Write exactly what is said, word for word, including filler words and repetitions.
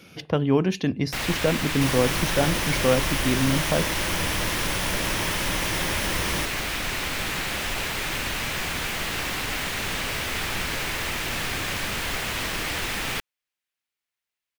Vergleicht periodisch den Ist-Zustand mit dem Soll-Zustand und steuert ggf.